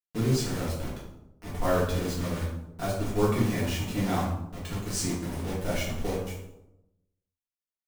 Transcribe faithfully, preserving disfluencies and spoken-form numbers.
Please, her husband inquired to his mother, as with work in hand she came out and took a seat on the old-fashioned porch.